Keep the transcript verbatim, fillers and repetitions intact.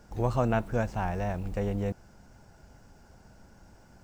กูว่าเขานัดเพื่อสายแหละมึงใจเย็นๆ